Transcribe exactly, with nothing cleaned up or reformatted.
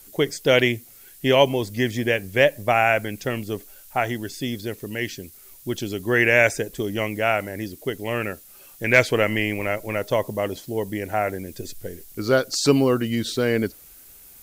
quick study. He almost gives you that vet vibe in terms of how he receives information, which is a great asset to a young guy, man. He's a quick learner. And that's what I mean when I when I talk about his floor being higher than anticipated. Is that similar to you saying it's